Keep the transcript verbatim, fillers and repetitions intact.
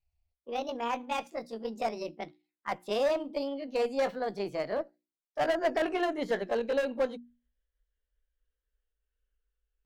ఇవన్నీ mad max లో చూపించారు చెప్పారు. ఆ సేమ్ థింగ్ కేజీఎఫ్ లో చేశారు, తర్వాత కల్కిలో తీశాడు. కల్కిలో ఇంకొంచెం